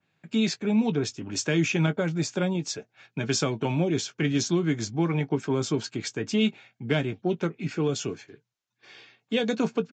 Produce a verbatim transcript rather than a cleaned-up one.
Какие искры мудрости, блистающие на каждой странице, написал Том Моррис в предисловии к сборнику философских статей «Гарри Поттер и философия». Я готов подписать